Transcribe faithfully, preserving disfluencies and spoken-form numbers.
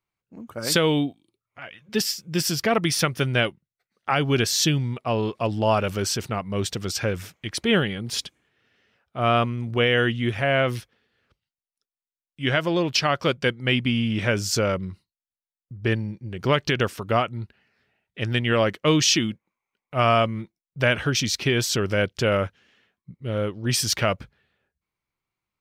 Okay. So uh, this this has got to be something that I would assume a, a lot of us, if not most of us, have experienced, um, where you have you have a little chocolate that maybe has um, been neglected or forgotten, and then you're like, oh, shoot, um, that Hershey's Kiss or that uh, uh, Reese's Cup,